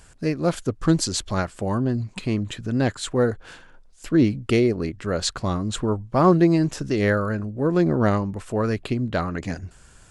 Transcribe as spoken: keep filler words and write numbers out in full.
They left the prince's platform and came to the next, where three gaily dressed clowns were bounding into the air and whirling around before they came down again.